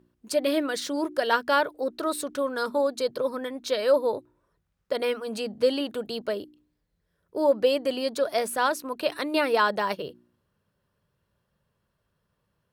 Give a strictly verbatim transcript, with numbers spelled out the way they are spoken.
जॾहिं मशहूरु कलाकारु ओतिरो सुठो न हो जेतिरो हुननि चयो हो, तॾहिं मुंहिंजी दिल ई टुटी पेई। उहो बेदिलीअ जो अहिसासु मूंखे अञा यादि आहे।